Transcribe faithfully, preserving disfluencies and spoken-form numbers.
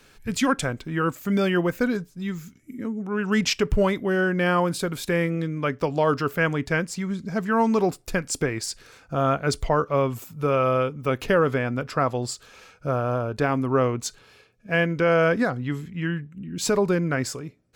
It's your tent. You're familiar with it. It's, you've you know, reached a point where now, instead of staying in like the larger family tents, you have your own little tent space uh, as part of the the caravan that travels uh, down the roads. And uh, yeah, you've you're you're settled in nicely.